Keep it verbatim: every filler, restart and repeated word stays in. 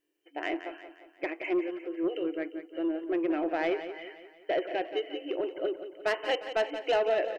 es da einfach gar keine Diskussion drüber gibt, sondern dass man genau weiß, da ist gerade Disney und, und was halt, was ich glaube,